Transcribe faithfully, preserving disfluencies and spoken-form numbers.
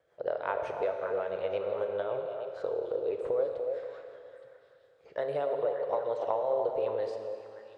The app should be up and running any moment now, so we'll wait for it. And you have like almost all the famous